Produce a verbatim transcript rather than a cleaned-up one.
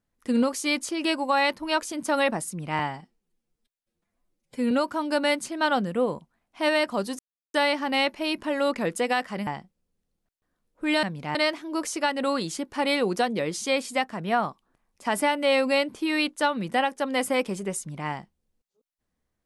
등록 시 칠 개 국어의 통역 신청을 받습니다. 등록 헌금은 칠만 원으로 해외 거주자에 한해 페이팔로 결제가 가능합니다. 훈련은 한국 시간으로 이십팔 일 오전 열 시에 시작하며 자세한 내용은 티유이 점 위다락 점 넷에 게시됐습니다.